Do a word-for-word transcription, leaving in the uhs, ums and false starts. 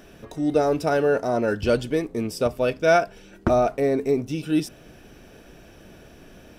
cooldown timer on our judgment and stuff like that, uh, and, and decrease